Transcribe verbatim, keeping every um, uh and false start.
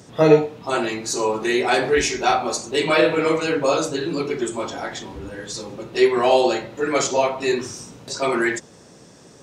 Hunting. Hunting. So they, I'm pretty sure that must. They might have went over there and buzzed. They didn't look like there's much action over there. So, but they were all like pretty much locked in, coming right.